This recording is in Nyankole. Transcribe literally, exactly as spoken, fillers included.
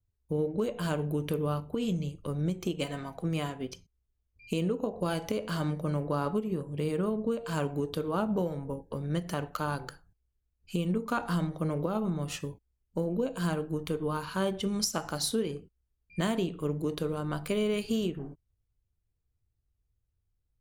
ogwe aha ruguuto rwa kwini omu miti igana makumi abiri. Hinduka okwate aha mukono gwa buryo reero ogwe aha ruguuto rwa bombo omu mita rukaaga. Hinduka aha mukono gwa bumosho ogwe aha ruguuto rwa Haji Musa Kasure nari oruguuto rwa Makerere Hiiru.